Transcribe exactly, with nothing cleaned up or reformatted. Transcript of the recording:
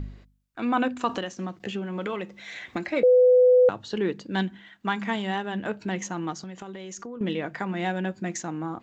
man uppfattar det som att personen mår dåligt. Man kan ju absolut, men man kan ju även uppmärksamma, som ifall det är i skolmiljö kan man ju även uppmärksamma